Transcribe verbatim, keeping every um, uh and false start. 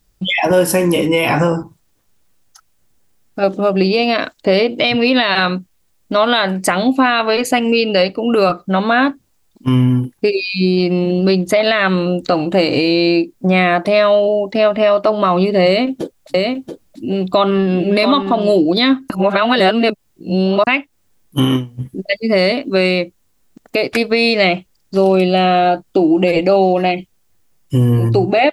Nhẹ thôi, xanh nhẹ nhẹ thôi. Hợp hợp lý anh ạ. Thế em nghĩ là nó là trắng pha với xanh min đấy cũng được, nó mát. Ừ. Thì mình sẽ làm tổng thể nhà theo theo theo tông màu như thế. Thế còn nếu mà phòng ngủ nhá, một phòng là một khách ừ. là như thế, về kệ tivi này, rồi là tủ để đồ này, ừ. tủ bếp